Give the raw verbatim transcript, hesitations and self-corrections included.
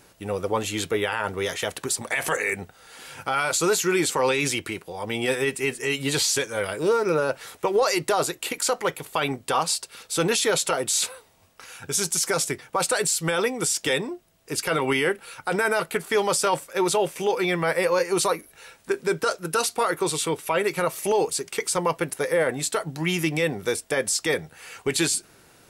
you know, the ones used by your hand where you actually have to put some effort in. Uh, so this really is for lazy people. I mean, it, it, it, you just sit there like, blah, blah, blah. But what it does, it kicks up like a fine dust. So initially I started, this is disgusting, but I started smelling the skin. It's kind of weird. And then I could feel myself, it was all floating in my, it, it was like, the, the, the dust particles are so fine, it kind of floats, it kicks them up into the air, and you start breathing in this dead skin, which is